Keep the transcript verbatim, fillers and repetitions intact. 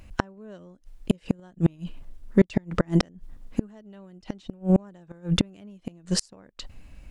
I will, if you let me, returned Brandon, who had no intention whatever of doing anything of the sort.